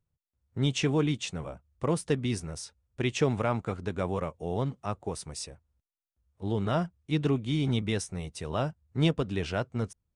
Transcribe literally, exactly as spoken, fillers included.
Ничего личного, просто бизнес, причем в рамках договора ООН о космосе. Луна и другие небесные тела не подлежат нацизму.